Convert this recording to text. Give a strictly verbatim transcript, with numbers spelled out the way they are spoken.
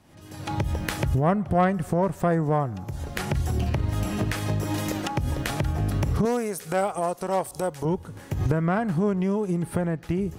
one point four five one. Who is the author of the book The Man Who Knew Infinity